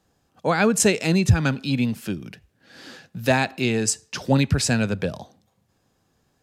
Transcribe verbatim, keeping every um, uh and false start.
Or I would say anytime I'm eating food, that is twenty percent of the bill.